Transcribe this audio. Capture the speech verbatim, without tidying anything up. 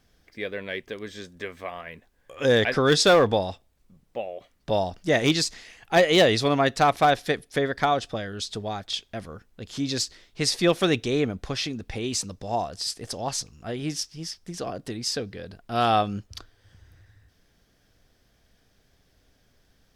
the other night that was just divine. Uh, Caruso I, or Ball? Ball. Ball. Yeah, he just, I yeah, he's one of my top five f- favorite college players to watch ever. Like he just, his feel for the game and pushing the pace and the ball, it's just, it's awesome. Like, he's he's he's dude, he's so good. Um,